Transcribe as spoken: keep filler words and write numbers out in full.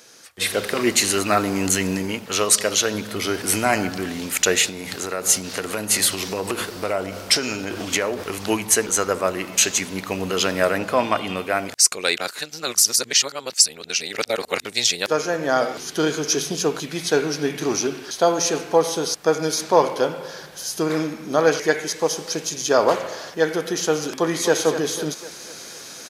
Świadkowie ci zeznali między innymi, że oskarżeni, którzy znani byli im wcześniej z racji interwencji służbowych, brali czynny udział w bójce, zadawali przeciwnikom uderzenia rękoma i nogami. Z kolei zdarzenia, w których uczestniczą kibice różnych drużyn, stały się w Polsce pewnym sportem, z którym należy w jakiś sposób przeciwdziałać. Jak dotychczas policja sobie z tym